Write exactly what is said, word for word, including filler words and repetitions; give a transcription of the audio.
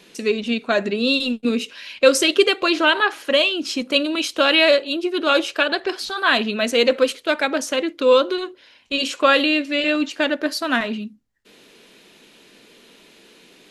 veio de quadrinhos. Eu sei que depois, lá na frente, tem uma história individual de cada personagem, mas aí depois que tu acaba a série toda e escolhe ver o de cada personagem.